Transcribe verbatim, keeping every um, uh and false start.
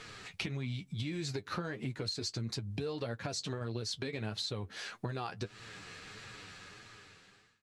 Can we use the current ecosystem to build our customer list big enough so we're not